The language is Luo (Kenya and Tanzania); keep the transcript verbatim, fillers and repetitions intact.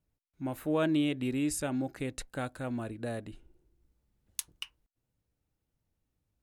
Mafua nie dirisa moket kaka maridadi